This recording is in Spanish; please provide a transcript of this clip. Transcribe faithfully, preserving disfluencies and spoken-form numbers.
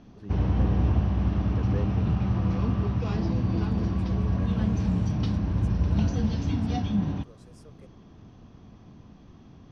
Sí, proceso que